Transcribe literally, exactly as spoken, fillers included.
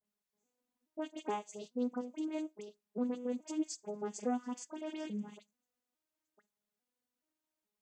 Casi inconveniente, una cuenta de espumas rojas con el mar.